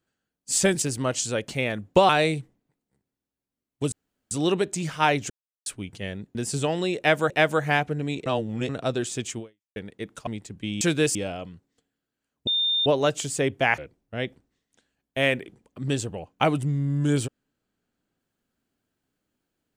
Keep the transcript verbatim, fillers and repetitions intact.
sense as much as I can. But I was a little bit dehydrated this weekend. This has only ever, ever happened to me in one other situation. It caused me to be to this, um, well, let's just say back, right? And miserable. I was miserable.